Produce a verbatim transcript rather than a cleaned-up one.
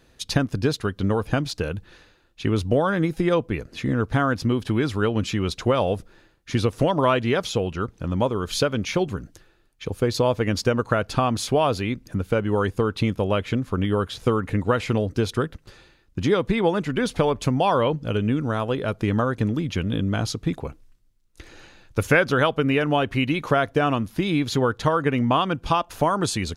tenth District in North Hempstead. She was born in Ethiopia. She and her parents moved to Israel when she was twelve. She's a former I D F soldier and the mother of seven children. She'll face off against Democrat Tom Suozzi in the February thirteenth election for New York's third Congressional District. The G O P will introduce Pilip tomorrow at a noon rally at the American Legion in Massapequa. The feds are helping the N Y P D crack down on thieves who are targeting mom-and-pop pharmacies